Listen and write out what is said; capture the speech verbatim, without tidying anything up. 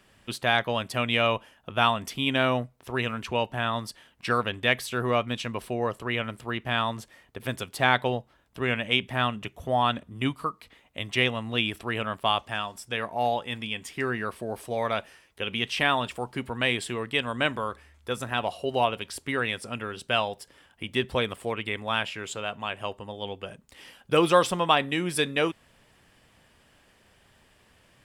tackle Antonio Valentino, three hundred twelve pounds. Jervin Dexter, who I've mentioned before, three hundred three pounds. Defensive tackle, three hundred eight pound Daquan Newkirk, and Jalen Lee, three hundred five pounds. They're all in the interior for Florida. Going to be a challenge for Cooper Mays, who, again, remember, doesn't have a whole lot of experience under his belt. He did play in the Florida game last year, so that might help him a little bit. Those are some of my news and notes.